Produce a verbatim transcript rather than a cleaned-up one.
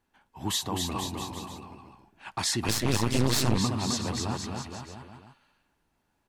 hustou mlhou. Asi ve dvě hodinu se mlha zvedla